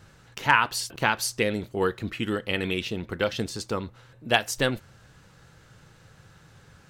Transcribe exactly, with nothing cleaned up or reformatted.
CAPS, CAPS standing for Computer Animation Production System, that stemmed